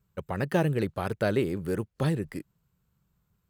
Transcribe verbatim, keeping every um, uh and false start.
பணக்காரங்களை பார்த்தாலே வெறுப்பா இருக்கு.